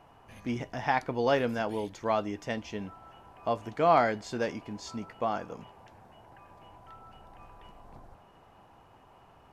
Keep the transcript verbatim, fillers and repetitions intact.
be a hackable item that will draw the attention of the guards so that you can sneak by them.